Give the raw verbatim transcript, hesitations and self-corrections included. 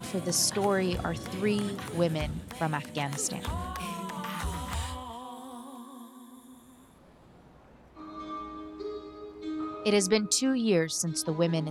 for the story are three women from Afghanistan. It has been two years since the women